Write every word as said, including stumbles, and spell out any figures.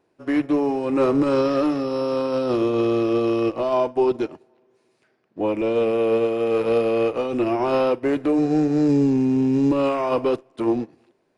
بدون ما أعبد ولا أنا عابد ما عبدتم